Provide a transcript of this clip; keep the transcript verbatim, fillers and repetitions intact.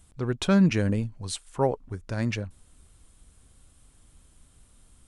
The return journey was fraught with danger.